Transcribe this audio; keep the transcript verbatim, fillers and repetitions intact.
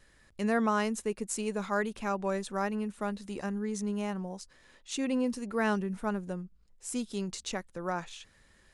In their minds they could see the hardy cowboys riding in front of the unreasoning animals, shooting into the ground in front of them, seeking to check the rush.